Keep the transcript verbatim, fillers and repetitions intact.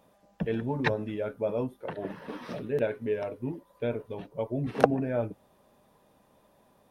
Helburu handiak badauzkagu, galderak behar du zer daukagun komunean.